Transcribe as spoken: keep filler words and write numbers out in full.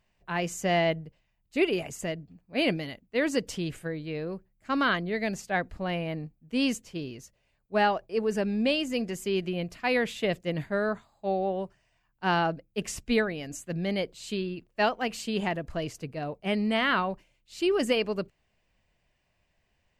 I said, Judy, I said, wait a minute, there's a tee for you. Come on, you're going to start playing these tees. Well, it was amazing to see the entire shift in her whole uh, experience the minute she felt like she had a place to go. And now she was able to